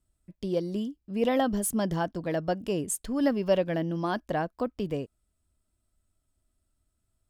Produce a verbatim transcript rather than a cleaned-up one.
ಪಟ್ಟಿಯಲ್ಲಿ ವಿರಳಭಸ್ಮಧಾತುಗಳ ಬಗ್ಗೆ ಸ್ಥೂಲ ವಿವರಗಳನ್ನು ಮಾತ್ರ ಕೊಟ್ಟಿದೆ.